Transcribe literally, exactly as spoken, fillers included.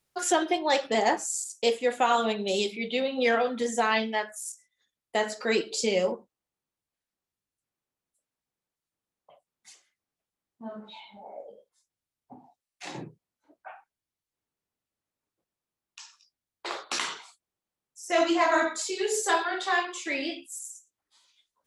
something like this, if you're following me. If you're doing your own design, that's that's great too. Okay. So we have our two summertime treats.